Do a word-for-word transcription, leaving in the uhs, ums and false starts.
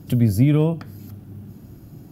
to be zero